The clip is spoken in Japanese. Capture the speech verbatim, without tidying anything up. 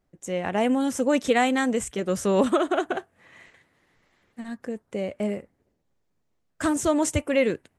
うち洗い物すごい嫌いなんですけど、そう。なくて、え、乾燥もしてくれる。